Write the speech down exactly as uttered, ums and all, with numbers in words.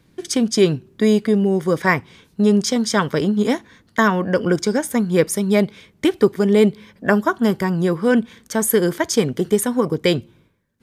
Chương trình tuy quy mô vừa phải nhưng trang trọng và ý nghĩa, tạo động lực cho các doanh nghiệp, doanh nhân tiếp tục vươn lên, đóng góp ngày càng nhiều hơn cho sự phát triển kinh tế xã hội của tỉnh.